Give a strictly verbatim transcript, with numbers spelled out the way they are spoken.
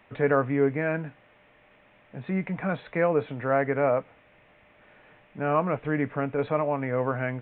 rotate our view again. And see, you can kind of scale this and drag it up. Now I'm going to three D print this. I don't want any overhangs.